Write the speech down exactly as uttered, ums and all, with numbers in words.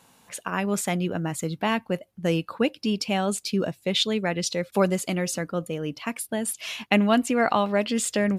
I will send you a message back with the quick details to officially register for this Inner Circle daily text list. And once you are all registered,